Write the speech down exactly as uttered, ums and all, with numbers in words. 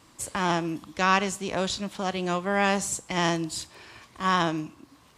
Um, God is the ocean flooding over us, and um,